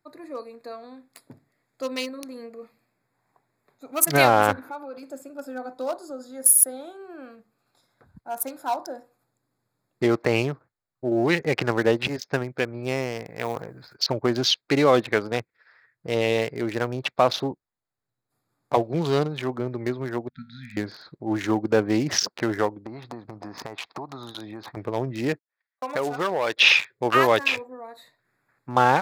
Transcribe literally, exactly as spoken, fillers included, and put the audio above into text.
outro jogo, então tô meio no limbo. Você tem ah. algum jogo favorito, assim, que você joga todos os dias sem, ah, sem falta? Eu tenho. O, é que, na verdade, isso também pra mim é, é uma, são coisas periódicas, né? É, eu geralmente passo alguns anos jogando o mesmo jogo todos os dias. O jogo da vez, que eu jogo desde dois mil e dezessete, todos os dias, sem pular um dia, Como é o Overwatch. Overwatch. Ah, tá, Overwatch. Mas